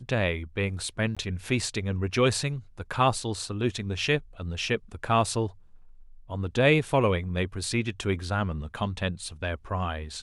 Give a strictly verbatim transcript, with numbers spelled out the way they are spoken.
day being spent in feasting and rejoicing, the castle saluting the ship, and the ship the castle. On the day following they proceeded to examine the contents of their prize.